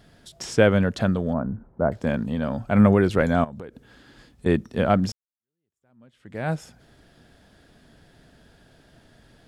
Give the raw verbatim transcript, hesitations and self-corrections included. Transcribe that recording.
seven or ten to one back then. You know, I don't know what it is right now, but it, it I'm just that much for gas.